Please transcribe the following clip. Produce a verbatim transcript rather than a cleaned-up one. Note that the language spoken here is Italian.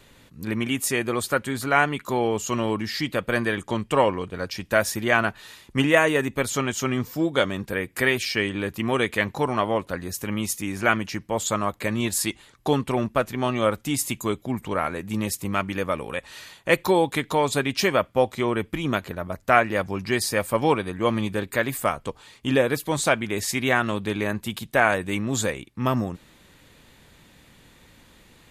Le milizie dello Stato islamico sono riuscite a prendere il controllo della città siriana. Migliaia di persone sono in fuga, mentre cresce il timore che ancora una volta gli estremisti islamici possano accanirsi contro un patrimonio artistico e culturale di inestimabile valore. Ecco che cosa diceva poche ore prima che la battaglia volgesse a favore degli uomini del califfato il responsabile siriano delle antichità e dei musei, Mamun.